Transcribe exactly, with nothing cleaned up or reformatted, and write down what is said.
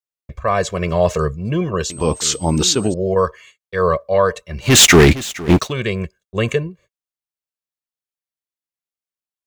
prize-winning author of numerous books on the Civil War era art and history, including Lincoln,